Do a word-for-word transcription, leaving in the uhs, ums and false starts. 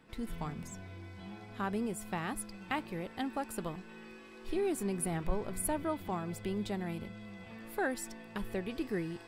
tooth forms. Hobbing is fast, accurate, and flexible. Here is an example of several forms being generated. First, a thirty degree